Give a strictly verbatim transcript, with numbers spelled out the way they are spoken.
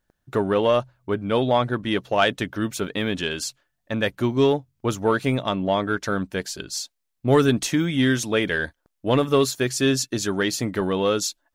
Gorilla would no longer be applied to groups of images, and that Google was working on longer-term fixes. More than two years later, one of those fixes is erasing Gorilla's